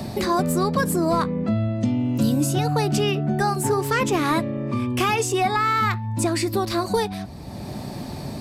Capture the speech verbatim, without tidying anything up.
头足不足？明星绘制共促发展，开学啦！教师座谈会